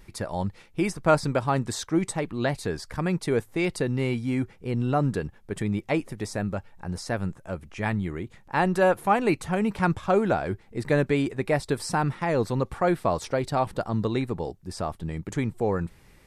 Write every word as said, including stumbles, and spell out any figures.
on. He's the person behind the Screwtape Letters, coming to a theatre near you in London between the eighth of December and the seventh of January. And uh, finally, Tony Campolo is going to be the guest of Sam Hales on The Profile straight after Unbelievable this afternoon between four and